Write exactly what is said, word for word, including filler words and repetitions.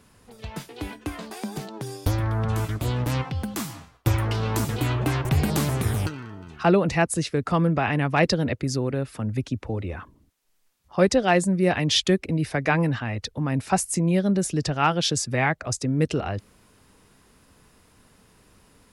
Hallo und herzlich willkommen bei einer weiteren Episode von Wikipedia. Heute reisen wir ein Stück in die Vergangenheit, um ein faszinierendes literarisches Werk aus dem Mittelalter